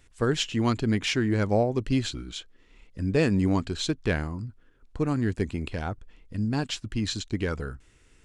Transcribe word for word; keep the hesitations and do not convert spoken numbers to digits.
First, you want to make sure you have all the pieces, and then you want to sit down, put on your thinking cap, and match the pieces together.